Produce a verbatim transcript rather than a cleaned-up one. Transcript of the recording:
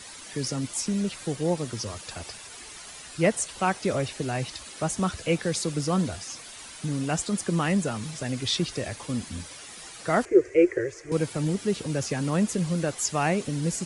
für so ziemlich Furore gesorgt hat. Jetzt fragt ihr euch vielleicht, was macht Akers so besonders? Nun lasst uns gemeinsam seine Geschichte erkunden. Garfield Akers wurde vermutlich um das Jahr neunzehnhundertzwei in Mississippi